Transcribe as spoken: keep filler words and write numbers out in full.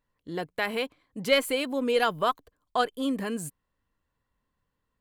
لگتا ہے جیسے وہ میرا وقت اور ایندھن